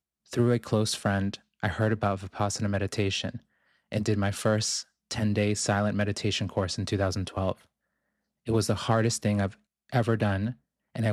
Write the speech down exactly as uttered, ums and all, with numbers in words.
Through a close friend, I heard about Vipassana meditation and did my first ten-day silent meditation course in two thousand twelve. It was the hardest thing I've ever done,